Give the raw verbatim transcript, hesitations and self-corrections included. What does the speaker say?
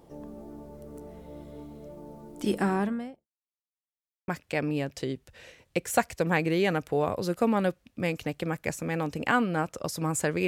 Die Arme. Macka med typ exakt de här grejerna på. Och så kommer han upp med en knäckemacka som är någonting annat och som han serverar.